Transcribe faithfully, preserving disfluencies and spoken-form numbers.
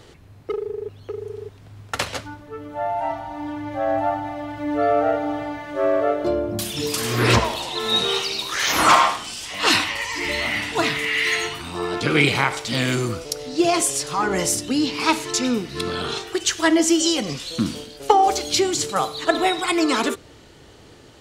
Oh, do we have to? Yes, Horace, we have to. Which one is he in? Hmm. Four to choose from, and we're running out of...